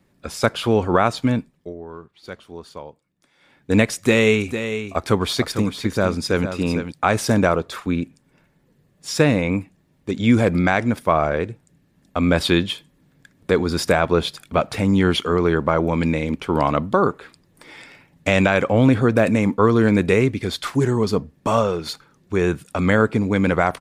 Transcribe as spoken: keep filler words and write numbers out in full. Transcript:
a sexual harassment or sexual assault. The next day, day October sixteenth, twenty seventeen, I send out a tweet saying that you had magnified a message that was established about ten years earlier by a woman named Tarana Burke. And I had only heard that name earlier in the day because Twitter was abuzz with American women of African